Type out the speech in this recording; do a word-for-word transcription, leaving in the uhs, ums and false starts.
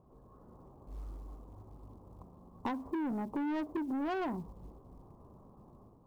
Афина, ты офигела?